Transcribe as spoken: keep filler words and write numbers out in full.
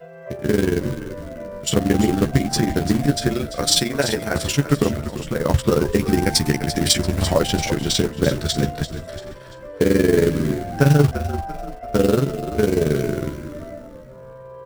øh, som jeg mener, B T er linket til, og senere hen har jeg forsøgt at gøre mit forslag. Opslaget ikke længere tilgængeligt, det vil sige, hun har højst sandsynligt selv valgt at slette det. Øh, der havde været øh,